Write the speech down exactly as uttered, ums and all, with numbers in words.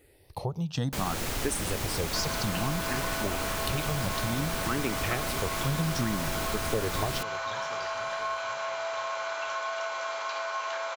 Courtney J. Body. This is episode sixty-one, Act one. Caitlin McCain, Finding Paths for Freedom Dreaming. Recorded March